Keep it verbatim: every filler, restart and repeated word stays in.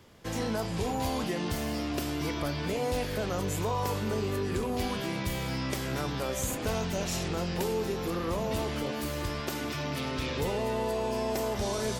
Будем, не помеха нам злобные люди, нам достаточно будет уроков. О, мой